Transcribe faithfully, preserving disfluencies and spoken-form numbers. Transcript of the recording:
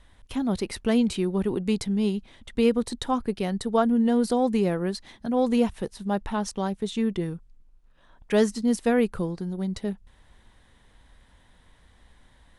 cannot explain to you what it would be to me to be able to talk again to one who knows all the errors and all the efforts of my past life as you do. Dresden is very cold in the winter.